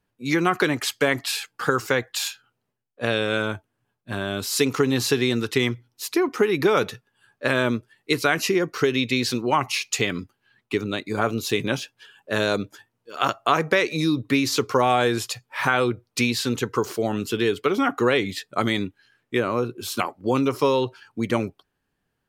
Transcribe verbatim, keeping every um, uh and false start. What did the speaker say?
you're not going to expect perfect uh, uh, synchronicity in the team. It's still pretty good. Um, it's actually a pretty decent watch, Tim, given that you haven't seen it. Um, I, I bet you'd be surprised how decent a performance it is, but it's not great. I mean, you know, it's not wonderful. We don't